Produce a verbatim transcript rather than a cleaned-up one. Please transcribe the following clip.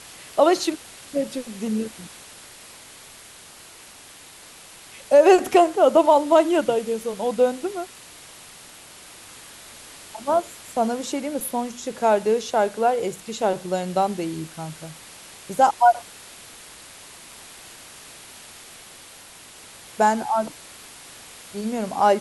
Ama şimdi çok dinliyorum. Evet kanka, adam Almanya'daydı en son. O döndü mü? Ama sana bir şey diyeyim mi? Son çıkardığı şarkılar eski şarkılarından da iyi kanka. Mesela ben ar- bilmiyorum,